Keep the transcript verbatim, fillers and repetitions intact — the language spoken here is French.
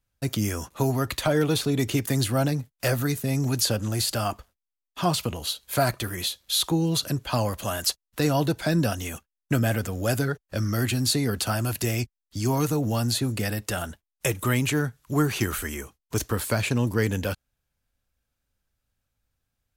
Like you, who work tirelessly to keep things running, everything would suddenly stop. Hospitals, factories, schools, and power plants, they all depend on you. No matter the weather, emergency, or time of day, you're the ones who get it done. At Grainger, we're here for you with professional-grade industrial